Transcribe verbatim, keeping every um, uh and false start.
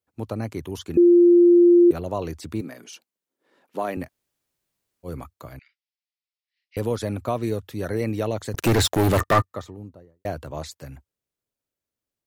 mutta näki tuskin, jolla vallitsi pimeys. Vain voimakkain. Hevosen kaviot ja reen jalakset kirskuivat pakkaslunta ja jäätä vasten.